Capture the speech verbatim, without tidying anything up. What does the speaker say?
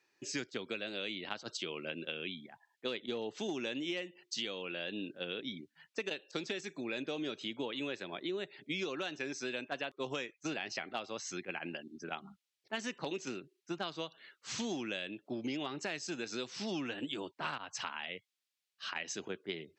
只有九个人而已，他说九人而已啊。各位，有妇人焉，九人而已。这个纯粹是古人都没有提过，因为什么？因为鱼有乱成十人，大家都会自然想到说十个男人，你知道吗？但是孔子知道说，妇人，古明王在世的时候，妇人有大才，还是会被